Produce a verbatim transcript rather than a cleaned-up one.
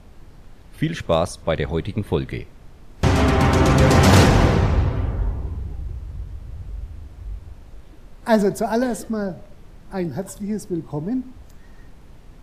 Viel Spaß bei der heutigen Folge. Also zuallererst mal ein herzliches Willkommen.